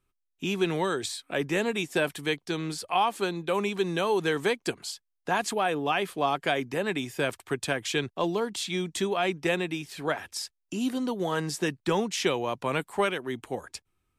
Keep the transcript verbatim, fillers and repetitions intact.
Even worse, identity theft victims often don't even know they're victims. That's why LifeLock Identity Theft Protection alerts you to identity threats, even the ones that don't show up on a credit report.